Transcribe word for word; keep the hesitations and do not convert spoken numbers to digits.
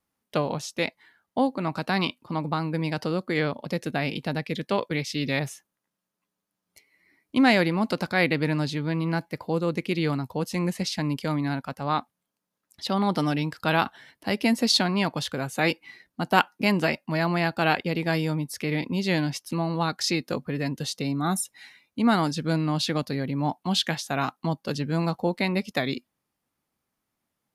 と押して多くの方にこの番組が届くようお手伝いいただけると嬉しいです。今よりもっと高いレベルの自分になって行動できるようなコーチングセッションに興味のある方は、ショーノートのリンクから体験セッションにお越しください。また、現在、もやもやからやりがいを見つけるにじゅうの質問ワークシートをプレゼントしています。今の自分のお仕事よりも、もしかしたらもっと自分が貢献できたり、